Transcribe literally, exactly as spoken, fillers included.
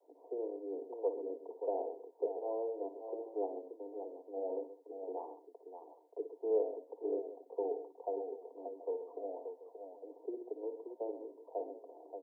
serious what it is to say, but knowing that sometimes in the smallest life, to hear and hear to talk, take mental form, and see the new things take